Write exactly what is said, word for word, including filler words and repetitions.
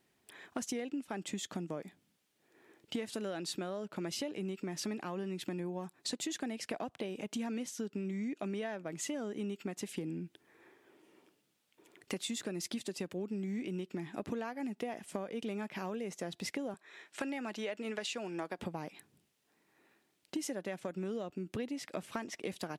og stjæle den fra en tysk konvoj. De efterlader en smadret kommerciel Enigma som en afledningsmanøvre, så tyskerne ikke skal opdage, at de har mistet den nye og mere avancerede Enigma til fjenden. Da tyskerne skifter til at bruge den nye Enigma, og polakkerne derfor ikke længere kan aflæse deres beskeder, fornemmer de, at en invasion nok er på vej. De sætter derfor et møde op med britisk og fransk efterretning.